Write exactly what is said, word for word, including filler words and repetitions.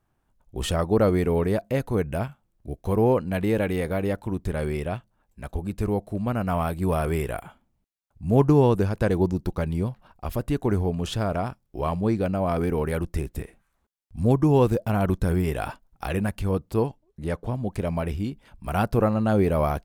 gũcagũra wĩra ũrĩa ekwenda, gũkorwo na rĩera rĩega rĩa kũrutĩra wĩra, na kũgitĩrwo kumana na wagi wa wĩra. Mũndũ wothe hatarĩ gũthutũkanio abatiĩ kũrĩhwo mũcara wa mũigana wa wĩra ũrĩa arutĩte. Mũndũ wothe araruta wĩra arĩ na kĩhoto gĩa kwamũkĩra marĩhi maratwarana na wĩra wake